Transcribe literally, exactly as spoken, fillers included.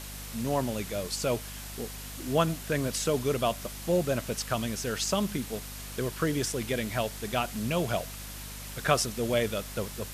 normally goes. So one thing that's so good about the full benefits coming is there are some people that were previously getting help that got no help because of the way the, the, the